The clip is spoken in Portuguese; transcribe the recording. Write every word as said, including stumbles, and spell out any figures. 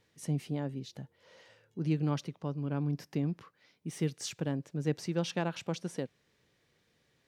sem fim à vista. O diagnóstico pode demorar muito tempo e ser desesperante, mas é possível chegar à resposta certa.